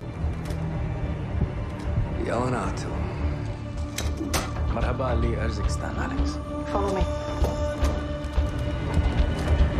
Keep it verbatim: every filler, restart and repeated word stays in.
Yelling out to him. Marhaba Ali Urzikstan, Alex. Follow me.